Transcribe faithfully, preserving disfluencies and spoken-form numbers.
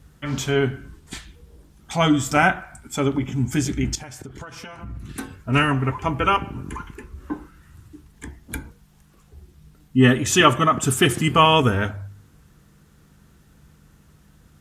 I'm going to close that so that we can physically test the pressure, and now I'm going to pump it up. Yeah, you see I've gone up to fifty bar there.